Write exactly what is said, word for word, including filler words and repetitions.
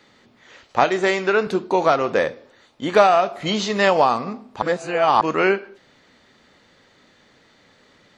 바리새인들은 듣고 가로되 이가 귀신의 왕 베엘제부를